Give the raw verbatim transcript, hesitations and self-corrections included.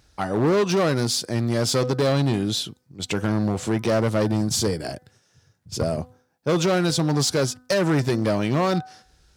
I will join us, and yes, of the Daily News. Mister Kern will freak out if I didn't say that. So he'll join us, and we'll discuss everything going on.